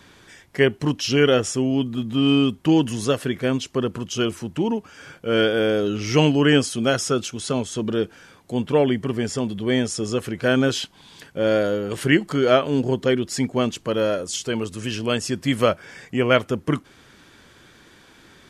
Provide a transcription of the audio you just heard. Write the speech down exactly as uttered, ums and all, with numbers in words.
Quer proteger a saúde de todos os africanos para proteger o futuro. Uh, uh, João Lourenço, nessa discussão sobre controle e prevenção de doenças africanas, uh, referiu que há um roteiro de cinco anos para sistemas de vigilância ativa e alerta precoce.